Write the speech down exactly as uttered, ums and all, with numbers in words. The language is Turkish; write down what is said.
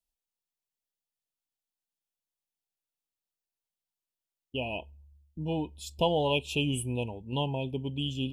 Ya bu tam olarak şey yüzünden oldu. Normalde bu D J'lik